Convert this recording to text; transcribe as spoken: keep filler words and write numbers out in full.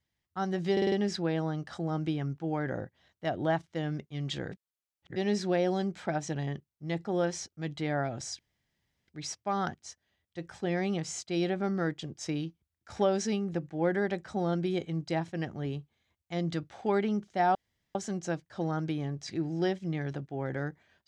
on the Venezuelan-Colombian border that left them injured. Venezuelan President Nicolas Maduro's response, declaring a state of emergency, closing the border to Colombia indefinitely, and deporting thousands of Colombians who live near the border,